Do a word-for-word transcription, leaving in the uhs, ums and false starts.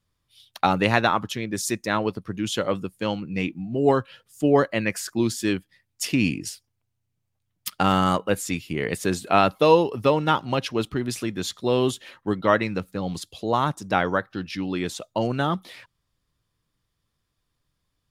Uh, they had the opportunity to sit down with the producer of the film, Nate Moore, for an exclusive tease. Uh, let's see here. It says, uh, though though not much was previously disclosed regarding the film's plot, director Julius Onah